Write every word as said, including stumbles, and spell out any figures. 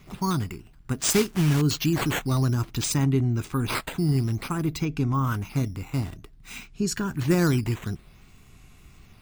quantity. But Satan knows Jesus well enough to send in the first team and try to take him on head to head. He's got very different